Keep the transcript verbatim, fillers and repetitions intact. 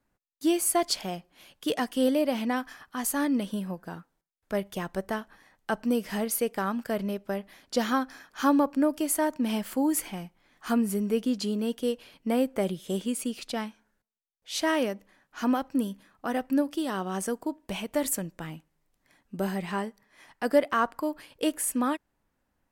ये सच है कि अकेले रहना आसान नहीं होगा, पर क्या पता अपने घर से काम करने पर, जहाँ हम अपनों के साथ महफूज हैं, हम जिंदगी जीने के नए तरीके ही सीख जाएं। शायद हम अपनी और अपनों की आवाज़ों को बेहतर सुन पाएं। बहरहाल, अगर आपको एक स्मार्ट